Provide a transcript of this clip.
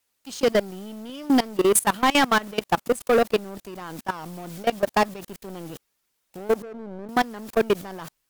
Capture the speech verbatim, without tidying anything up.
ವಿಷಯದಲ್ಲಿ ನೀವು ನಂಗೆ ಸಹಾಯ ಮಾಡದೆ ತಪ್ಪಿಸ್ಕೊಳ್ಳೋಕೆ ನೋಡ್ತೀರಾ ಅಂತ ಮೊದ್ಲೇ ಗೊತ್ತಾಗ್ಬೇಕಿತ್ತು ನಂಗೆ. ಹೋಗೋನು ನಿಮ್ಮನ್ನ ನಂಬ್ಕೊಂಡಿದ್ನಲ್ಲ,